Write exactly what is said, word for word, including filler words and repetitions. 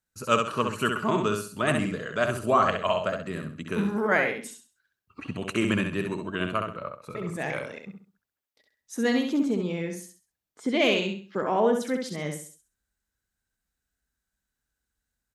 of Christopher Columbus landing there. That is why all that dim, because right. people came in and did what we're going to talk about. So, exactly. Yeah. So then he continues, today, for all its richness,